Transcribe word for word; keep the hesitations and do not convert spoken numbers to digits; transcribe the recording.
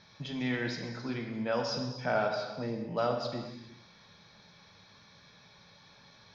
Engineers, including Nelson Pass, claim loudspeakers